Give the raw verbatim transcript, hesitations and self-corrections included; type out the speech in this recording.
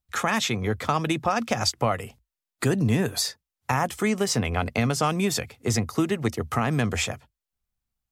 crashing your comedy podcast party. Good news. Ad-free listening on Amazon Music is included with your Prime membership.